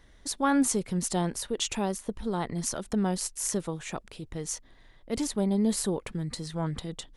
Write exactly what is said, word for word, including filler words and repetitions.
There is one circumstance which tries the politeness of the most civil shopkeepers. It is when an assortment is wanted.